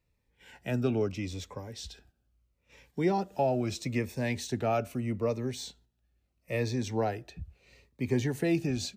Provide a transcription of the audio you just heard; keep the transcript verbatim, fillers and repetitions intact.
and the Lord Jesus Christ. We ought always to give thanks to God for you, brothers, as is right, because your faith is